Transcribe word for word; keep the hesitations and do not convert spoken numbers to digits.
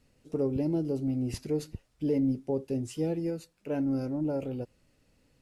problemas los ministros plenipotenciarios reanudaron las relaciones.